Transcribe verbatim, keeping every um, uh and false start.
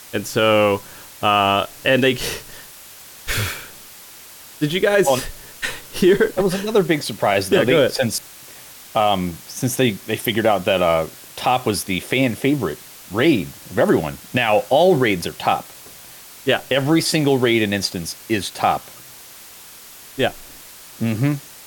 And so, uh, and they... Did you guys well, hear? That was another big surprise, though. Yeah, they, since um, since they, they figured out that uh, Top was the fan favorite raid of everyone. Now, all raids are Top. Yeah. Every single raid and instance is Top. Yeah. Mm-hmm.